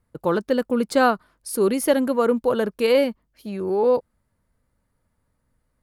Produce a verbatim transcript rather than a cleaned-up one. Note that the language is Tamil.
குளத்துல குளிச்சா சொறி சிரங்கு வரும் போல இருக்கே, ஐயோ.